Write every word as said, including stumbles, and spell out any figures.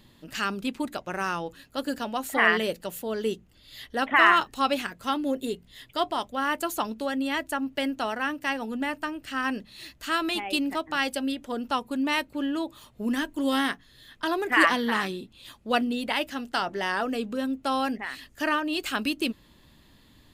คำที่พูดกับเราก็คือคำว่าโฟเลตกับโฟลิกแล้วก็พอไปหาข้อมูลอีกก็บอกว่าเจ้าสองตัวนี้จำเป็นต่อร่างกายของคุณแม่ตั้งครรภ์ถ้าไม่กินเข้าไปจะมีผลต่อคุณแม่คุณลูกหูน่ากลัวอ่ะแล้วมันคืออะไรวันนี้ได้คำตอบแล้วในเบื้องต้นคราวนี้ถามพี่ติ๋ม